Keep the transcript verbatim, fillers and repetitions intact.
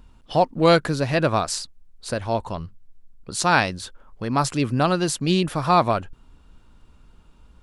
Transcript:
"Hot work is ahead of us," said Hakon. "Besides, we must leave none of this mead for Havard."